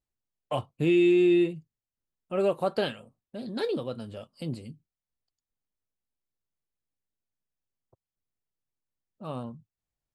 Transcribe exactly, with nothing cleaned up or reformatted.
あ、へえ。あれが変わってないの？え、何が変わったんじゃ？エンジン？ああ、